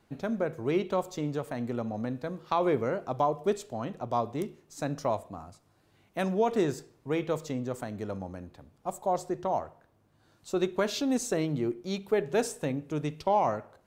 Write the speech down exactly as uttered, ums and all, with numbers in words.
but rate of change of angular momentum, however, about which point? About the center of mass. And what is rate of change of angular momentum? Of course, the torque. So the question is saying you equate this thing to the torque